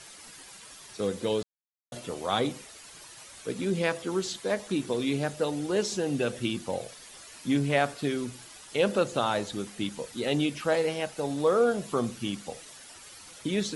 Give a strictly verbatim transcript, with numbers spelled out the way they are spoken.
So it goes left to right. But you have to respect people. You have to listen to people. You have to empathize with people. And you try to have to learn from people. He used to